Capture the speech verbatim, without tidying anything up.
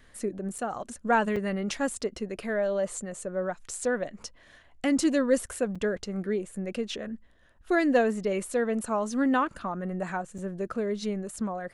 suit themselves, rather than entrust it to the carelessness of a rough servant, and to the risks of dirt and grease in the kitchen. For in those days servants' halls were not common in the houses of the clergy in the smaller